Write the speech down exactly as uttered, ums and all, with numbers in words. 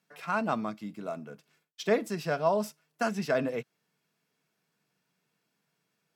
Arcana-Magie gelandet. Stellt sich heraus, dass ich eine echte